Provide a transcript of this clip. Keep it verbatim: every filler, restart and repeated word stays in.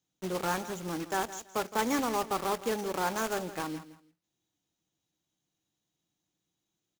andorrans esmentats pertanyen a la parròquia andorrana d'Encamp.